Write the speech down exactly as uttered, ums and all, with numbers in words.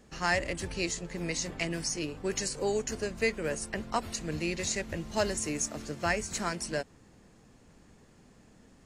Higher Education Commission N O C, which is owed to the vigorous and optimal leadership and policies of the Vice-Chancellor